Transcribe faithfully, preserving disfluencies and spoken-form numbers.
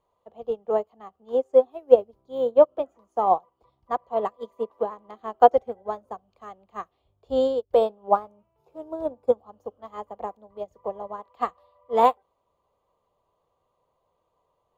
แผ่นดินรวยขนาดนี้ซื้อให้เวียวิกกี้ยกเป็นสินสอดนับถอยหลังอีกสิบวันนะคะก็จะถึงวันสำคัญค่ะที่เป็นวันชื่นมื่นคืนความสุขนะคะสำหรับหนุ่มเวียสุกลวัฒน์ค่ะและ